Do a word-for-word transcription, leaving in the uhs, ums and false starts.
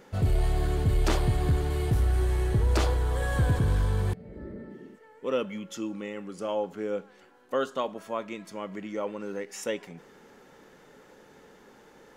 What up, YouTube, man? Resolve here. First off, before I get into my video, I wanted to say